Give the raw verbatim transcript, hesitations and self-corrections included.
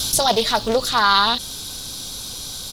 สวัสดีค่ะคุณลูกค้า